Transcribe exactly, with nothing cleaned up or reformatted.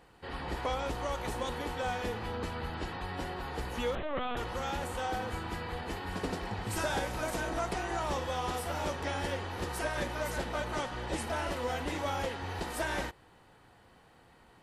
First rock is what we play. Funeral dresses. Safe sex and rock and roll was okay. Safe sex and punk rock is better anyway. Safe